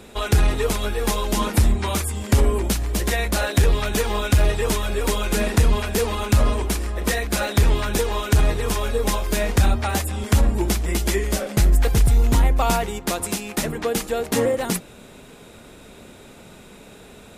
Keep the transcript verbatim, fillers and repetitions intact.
Everybody just did